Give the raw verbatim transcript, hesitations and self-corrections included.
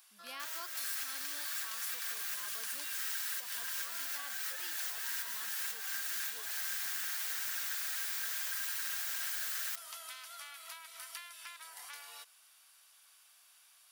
व्यापक स्थानीय चासोको बावजुद सहभागिता धेरै हदसम्म शोषित थियो।